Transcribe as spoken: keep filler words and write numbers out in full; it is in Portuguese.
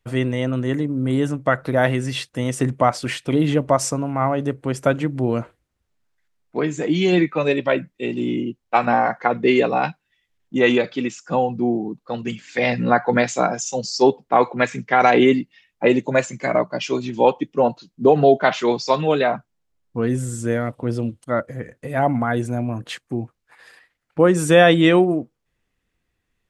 veneno nele mesmo pra criar resistência. Ele passa os três dias passando mal e depois tá de boa. Pois é, e ele, quando ele vai, ele tá na cadeia lá, e aí aqueles cão do cão do inferno lá começa, são soltos e tal, começa a encarar ele, aí ele começa a encarar o cachorro de volta e pronto, domou o cachorro só no olhar. Pois é, uma coisa um- é, é a mais, né, mano? Tipo, pois é, aí eu